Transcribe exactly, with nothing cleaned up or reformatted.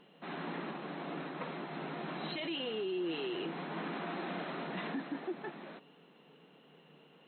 Shitty.